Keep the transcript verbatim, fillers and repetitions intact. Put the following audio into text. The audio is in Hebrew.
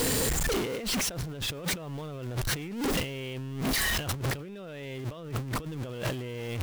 יש לי קצת חדשות, לא המון אבל נתחיל. אנחנו מתקרבים, דיברנו על זה קודם גם